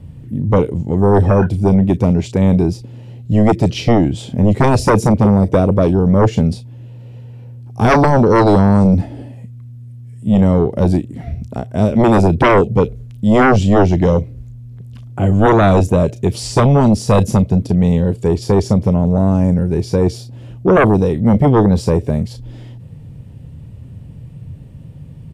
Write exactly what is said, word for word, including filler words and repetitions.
but very hard to then get to understand is you get to choose. And you kind of said something like that about your emotions. I learned early on, you know, as a, I mean, as an adult, but years, years ago, I realized that if someone said something to me, or if they say something online, or they say whatever they, you know, people are going to say things.